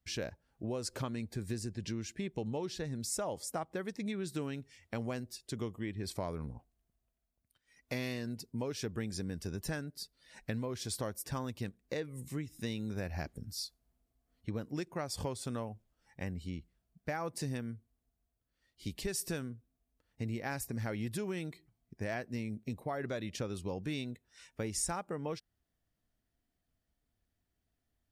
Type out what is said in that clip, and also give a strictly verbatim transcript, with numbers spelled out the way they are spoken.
Moshe was coming to visit the Jewish people, Moshe himself stopped everything he was doing and went to go greet his father-in-law. And Moshe brings him into the tent, and Moshe starts telling him everything that happens. He went likras chosono, and he bowed to him, he kissed him, and he asked him, how are you doing? They, they inquired about each other's well-being. Vayisaper Moshe